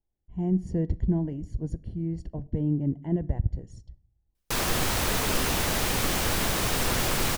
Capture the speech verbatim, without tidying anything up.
Hanserd Knollys was accused of being an Anabaptist.